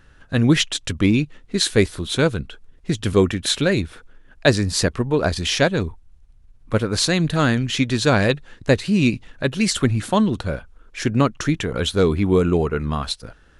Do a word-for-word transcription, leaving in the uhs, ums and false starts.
and wished to be his faithful servant, his devoted slave, as inseparable as his shadow. But at the same time she desired that he, at least when he fondled her, should not treat her as though he were lord and master.